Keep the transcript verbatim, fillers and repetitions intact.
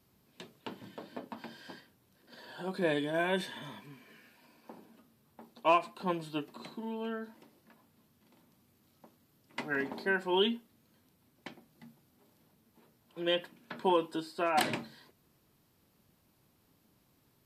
Okay, guys. Off comes the cooler. Very carefully. You have to pull it to the side.